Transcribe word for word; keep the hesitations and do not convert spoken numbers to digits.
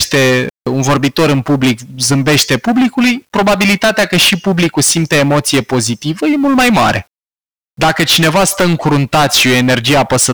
un vorbitor în public zâmbește publicului, probabilitatea că și publicul simte emoție pozitivă e mult mai mare. Dacă cineva stă încruntat și o energie apăsătoare